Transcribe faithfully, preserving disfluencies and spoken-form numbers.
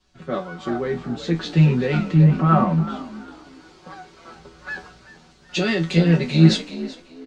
fellas who weigh from sixteen to eighteen pounds. Giant Canada geese